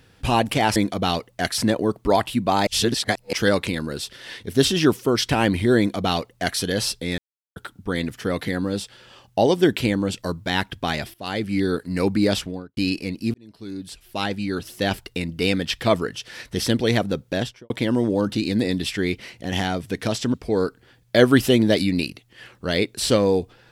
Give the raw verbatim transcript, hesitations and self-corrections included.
Podcasting about X Network, brought to you by Exodus Trail Cameras. If this is your first time hearing about Exodus and brand of trail cameras, all of their cameras are backed by a five-year no B S warranty and even includes five-year theft and damage coverage. They simply have the best trail camera warranty in the industry and have the customer support everything that you need, right? So